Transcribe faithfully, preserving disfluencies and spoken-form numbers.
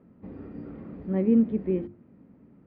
новинки песен.